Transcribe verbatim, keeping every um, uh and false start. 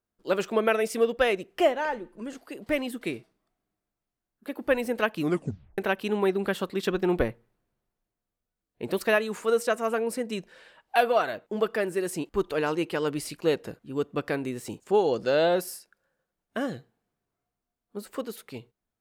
Levas com uma merda em cima do pé e digo, caralho, mas o, que, o pênis o quê? O que é que o pênis entra aqui? Onde é que entra aqui no meio de um caixote de lixo a bater num pé? Então se calhar aí o foda-se já faz algum sentido. Agora, um bacana dizer assim, puto, olha ali aquela bicicleta. E o outro bacana diz assim, foda-se. Ah, mas o foda-se o quê?